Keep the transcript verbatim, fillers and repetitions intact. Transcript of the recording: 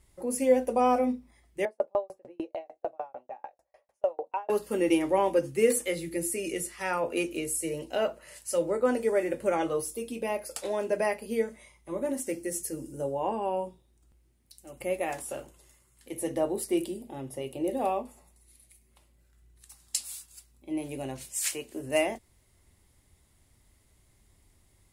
circles here at the bottom, they're supposed to be at the bottom, guys. So I was putting it in wrong, but this, as you can see, is how it is sitting up. So we're going to get ready to put our little sticky backs on the back here, and we're going to stick this to the wall. Okay, guys, so it's a double sticky. I'm taking it off. And then you're going to stick that.